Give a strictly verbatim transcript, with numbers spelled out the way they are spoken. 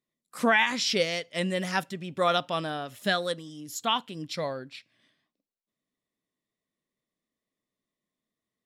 crash it and then have to be brought up on a felony stalking charge.